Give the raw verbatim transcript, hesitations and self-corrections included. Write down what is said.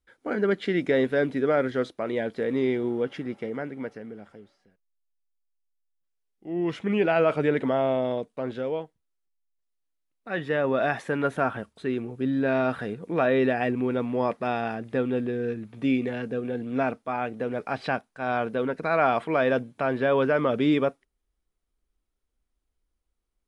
المهم دابا هادشي اللي كاين فهمتي. دابا نرجعو لاسبانيا عاوتاني وهادشي اللي كاين، ما عندك ما تعمل اخاي الساهل. وشمن هي العلاقه ديالك مع طنجاوه؟ طنجاوه احسن ناس اخي، اقسم بالله اخي والله الا علمونا مواطع، داونا المدينه، داونا المنار بارك، داونا الاشقر، داونا كتعرف والله الا طنجاوه زعما بيبه